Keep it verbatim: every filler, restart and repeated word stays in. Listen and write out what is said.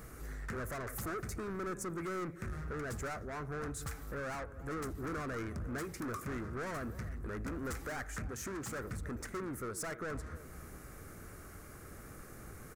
In the final fourteen minutes of the game, during that drought, Longhorns, they were out, they went on a nineteen to three run, and they didn't look back. The shooting struggles continued for the Cyclones.